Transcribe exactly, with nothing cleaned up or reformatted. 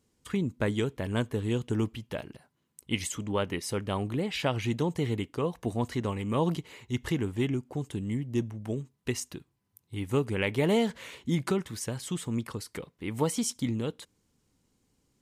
construit une paillote à l'intérieur de l'hôpital. Il soudoie des soldats anglais chargés d'enterrer les corps pour entrer dans les morgues et prélever le contenu des boubons pesteux. Et vogue la galère, il colle tout ça sous son microscope. Et voici ce qu'il note.